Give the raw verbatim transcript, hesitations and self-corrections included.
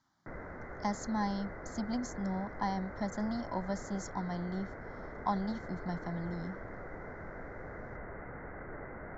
As my siblings know, I am presently overseas on my leave on leave with my family.